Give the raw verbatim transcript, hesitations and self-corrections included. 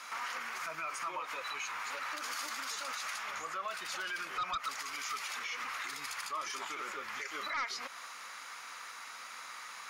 С томата точно. Вот давайте с вяленым томатом кругляшочек еще. Да, это бесплатно.